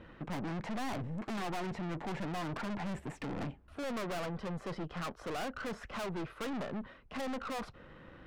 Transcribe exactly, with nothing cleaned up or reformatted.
problem today. Our Wellington reporter Lauren Crump has the story. Former Wellington City Councillor Chris Kelvey-Freeman came across